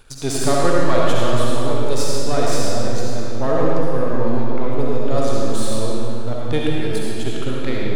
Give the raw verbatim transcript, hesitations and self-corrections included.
Discovered by chance one of the supply signs and quarreled for a moment over the dozen or so of tidbits which it contained.